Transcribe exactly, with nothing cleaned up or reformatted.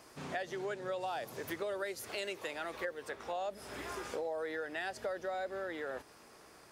as you would in real life. If you go to race anything, I don't care if it's a club or you're a NASCAR driver or you're a